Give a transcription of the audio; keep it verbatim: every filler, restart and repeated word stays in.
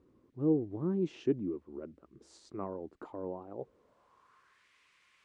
Well, why should you have read them? Snarled Carlyle.